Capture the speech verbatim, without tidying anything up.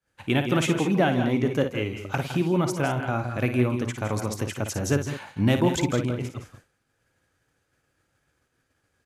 Jinak to naše povídání najdete i v archivu na stránkách region tečka rozhlas tečka cé zet nebo případně i v